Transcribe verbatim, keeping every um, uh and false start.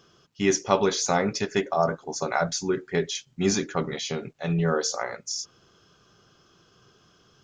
He has published scientific articles on absolute pitch, music cognition, and neuroscience.